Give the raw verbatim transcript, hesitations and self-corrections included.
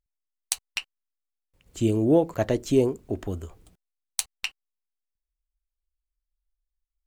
Chieng' wuok kata chieng' opodho.